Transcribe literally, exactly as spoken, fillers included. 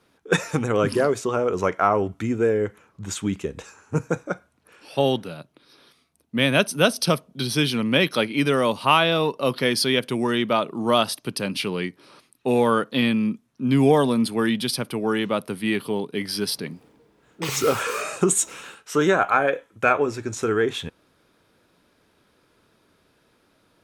And they're like, yeah, we still have it. I was like, I will be there this weekend. Hold that. Man, that's that's a tough decision to make. Like either Ohio, okay, so you have to worry about rust potentially, or in New Orleans where you just have to worry about the vehicle existing. So, so yeah, I that was a consideration.